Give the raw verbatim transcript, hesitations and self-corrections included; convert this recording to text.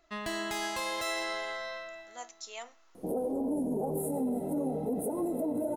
Над кем?